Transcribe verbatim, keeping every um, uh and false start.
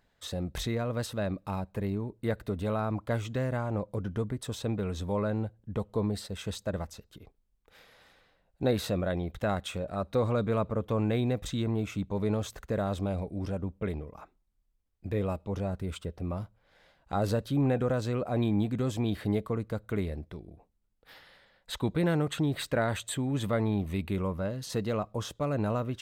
jsem přijal ve svém átriu, jak to dělám každé ráno od doby, co jsem byl zvolen do komise dvacet šest. Nejsem ranní ptáče a tohle byla proto nejnepříjemnější povinnost, která z mého úřadu plynula. Byla pořád ještě tma a zatím nedorazil ani nikdo z mých několika klientů. Skupina nočních strážců zvaní vigilové seděla ospale na lavičce